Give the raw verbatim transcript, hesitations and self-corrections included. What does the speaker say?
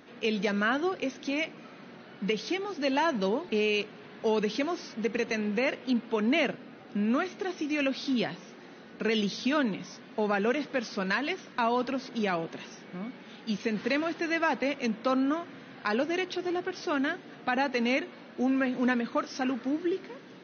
El llamado es que dejemos de lado eh, o dejemos de pretender imponer nuestras ideologías, religiones o valores personales a otros y a otras, ¿no? Y centremos este debate en torno a los derechos de la persona para tener un, una mejor salud pública